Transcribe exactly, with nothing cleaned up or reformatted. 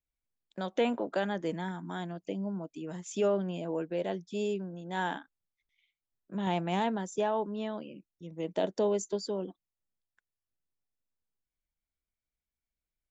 No tengo ganas de nada, mae, no tengo motivación ni de volver al gym ni nada. Mae, me da demasiado miedo y, y enfrentar todo esto sola.